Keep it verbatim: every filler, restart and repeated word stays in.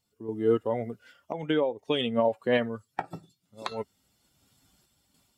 real good. So I'm gonna, I'm gonna do all the cleaning off camera. I don't want